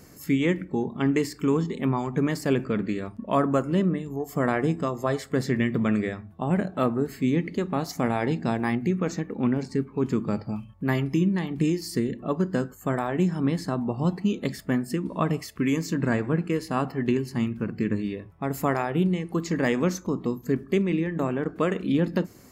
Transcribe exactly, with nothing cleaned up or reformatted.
Fiat को undisclosed amount में cell कर दिया और बदले में वो फरारी का वाइस प्रेसिडेंट बन गया और अब फिएट के पास फरारी का नब्बे परसेंट ओनरशिप हो चुका था। नाइनटीन नाइंटीज़ से अब तक फरारी हमेशा बहुत ही एक्सपेंसिव और एक्सपीरियंस्ड ड्राइवर के साथ डील साइन करती रही है और फरारी ने कुछ ड्राइवर्स को तो पचास मिलियन डॉलर पर ईयर तक